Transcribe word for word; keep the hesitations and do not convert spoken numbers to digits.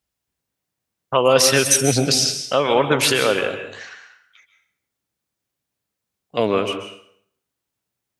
Halığa serilir. Abi orada bir şey var ya. Olur.